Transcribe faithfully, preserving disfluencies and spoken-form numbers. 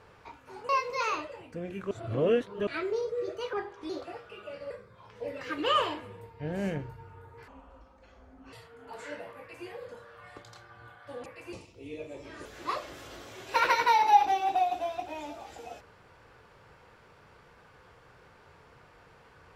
তুমি কি করছ? আমি পিঠে করছি। খাবে? হুম।